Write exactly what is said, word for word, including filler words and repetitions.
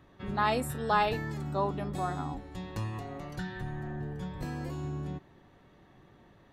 Nice light golden brown.